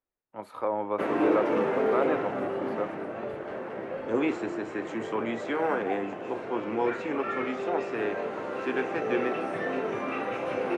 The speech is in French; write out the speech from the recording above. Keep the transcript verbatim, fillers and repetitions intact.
On sera on va sauver la planète en plus, c'est ça? Et oui, c'est, c'est, c'est une solution et je propose moi aussi une autre solution, c'est, c'est le fait de mettre